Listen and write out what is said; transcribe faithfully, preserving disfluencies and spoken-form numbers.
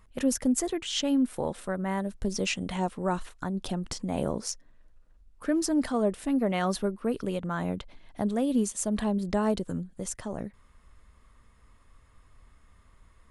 It was considered shameful for a man of position to have rough, unkempt nails. Crimson-colored fingernails were greatly admired, and ladies sometimes dyed them this color.